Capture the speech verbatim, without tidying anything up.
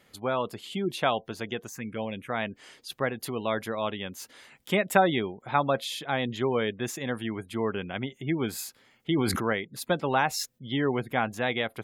as well. It's a huge help as I get this thing going and try and spread it to a larger audience. Can't tell you how much I enjoyed this interview with Jordan. I mean, he was he was great. Spent the last year with Gonzaga after